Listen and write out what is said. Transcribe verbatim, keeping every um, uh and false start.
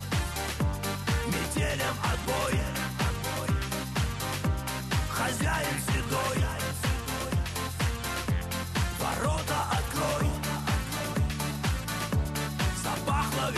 Метелям отбой, хозяин седой, ворота открой, запахло